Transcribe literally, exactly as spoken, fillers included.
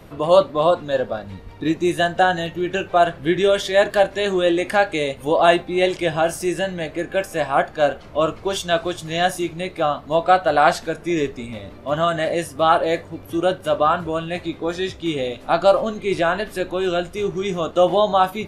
बहुत बहुत मेहरबानी। प्रीति ज़ंता ने ट्विटर पर वीडियो शेयर करते हुए लिखा कि वो आईपीएल के हर सीजन में क्रिकेट से हटकर और कुछ न कुछ नया सीखने का मौका तलाश करती रहती हैं। उन्होंने इस बार एक खूबसूरत ज़बान बोलने की कोशिश की है। अगर उनकी जानिब से कोई गलती हुई हो तो वो माफी